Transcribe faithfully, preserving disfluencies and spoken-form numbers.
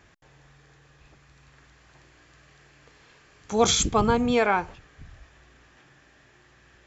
порш панамера